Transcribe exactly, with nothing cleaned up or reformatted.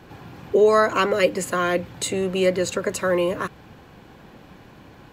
or I might decide to be a district attorney.